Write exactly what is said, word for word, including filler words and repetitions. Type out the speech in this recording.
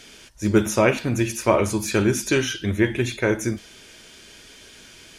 Sie bezeichnen sich zwar als sozialistisch, in Wirklichkeit sind